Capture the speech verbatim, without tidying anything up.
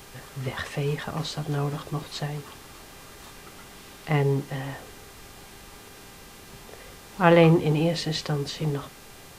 wegvegen als dat nodig mocht zijn. En uh, alleen in eerste instantie nog